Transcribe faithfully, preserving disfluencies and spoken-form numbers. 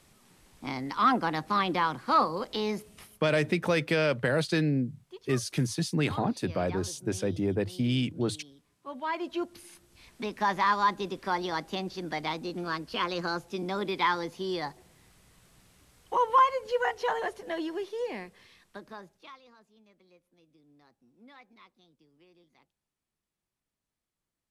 And I'm gonna find out who is... But I think, like, uh, Barristan is consistently haunted by this this idea that he was... Well, why did you... Because I wanted to call your attention, but I didn't want Charlie Horse to know that I was here. Well, why did you want Charlie Horse to know you were here? Because Charlie Horse, he never lets me do nothing. Nothing I can't do, really.